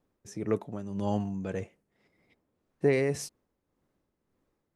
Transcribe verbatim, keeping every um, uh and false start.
decirlo como en un hombre. Es